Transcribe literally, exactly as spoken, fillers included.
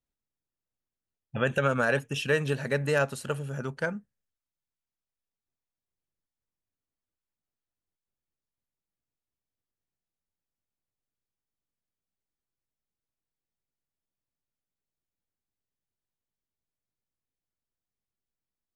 طب انت ما ما عرفتش رينج الحاجات دي هتصرفه في حدود كام؟